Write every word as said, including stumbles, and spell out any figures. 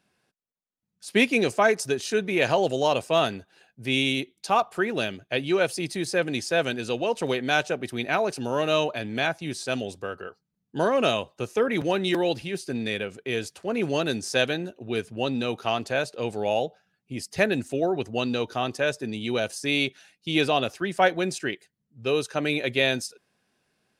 Speaking of fights that should be a hell of a lot of fun, the top prelim at U F C two seventy-seven is a welterweight matchup between Alex Morono and Matthew Semelsberger. Morono, the thirty-one-year-old Houston native, is twenty-one and seven with one no contest overall. He's ten and four with one no contest in the U F C. He is on a three-fight win streak. Those coming against